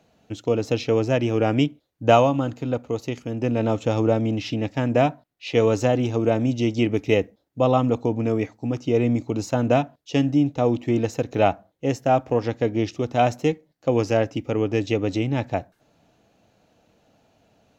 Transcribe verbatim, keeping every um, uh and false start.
یونسکۆ لەسەر شێوەزاری هەورامی داوامان کرد لە پرۆسەی خوێندن لە ناوچە هەورامی نشینەکاندا شێوەزاری هەورامی جێگیر بکرێت، بەڵام لە کۆبوونەوەی حکوومەتی هەرێمی کوردستاندا چەندین تاوتوێی لەسەر کرا. ئێستا پرۆژەکە گەیشتووەتە ئاستێک کە وەزارەتی پەروەردە جێبەجێ ناکات.